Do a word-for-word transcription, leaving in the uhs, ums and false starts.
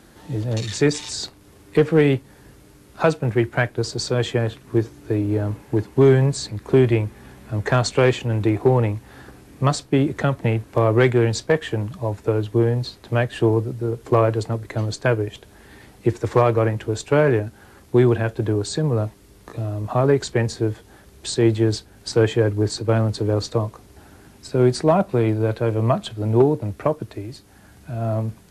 It exists. Every husbandry practice associated with, the, um, with wounds, including um, castration and dehorning, must be accompanied by a regular inspection of those wounds to make sure that the fly does not become established. If the fly got into Australia, we would have to do a similar, um, highly expensive procedures associated with surveillance of our stock. So it's likely that over much of the northern properties, um,